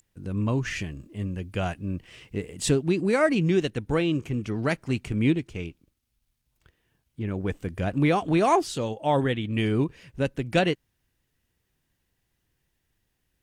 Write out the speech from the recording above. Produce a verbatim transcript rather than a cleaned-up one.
the motion in the gut. And it, so we, we already knew that the brain can directly communicate, you know, with the gut. And we we also already knew that the gut